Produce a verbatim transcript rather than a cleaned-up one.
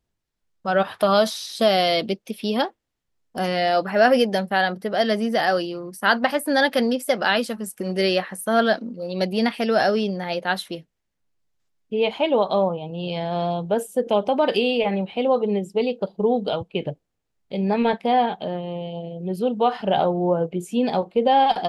ما روحتهاش آه، بت فيها. أه وبحبها جدا فعلا، بتبقى لذيذة قوي. وساعات بحس ان انا كان نفسي ابقى عايشة في اسكندرية، حاساها ل- يعني مدينة حلوة قوي ان هيتعاش فيها. هي حلوة اه يعني آه، بس تعتبر ايه يعني حلوة بالنسبة لي كخروج او كده. انما ك آه، نزول بحر او بيسين او كده،